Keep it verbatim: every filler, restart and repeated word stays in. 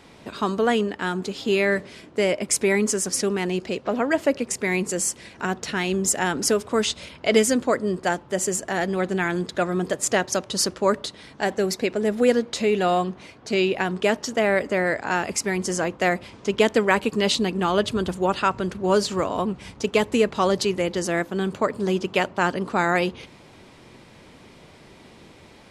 Humbling um, to hear the experiences of so many people, horrific experiences at times. Um, so, of course, it is important that this is a Northern Ireland government that steps up to support uh, those people. They've waited too long to um, get their, their uh, experiences out there, to get the recognition, acknowledgement of what happened was wrong, to get the apology they deserve, and importantly, to get that inquiry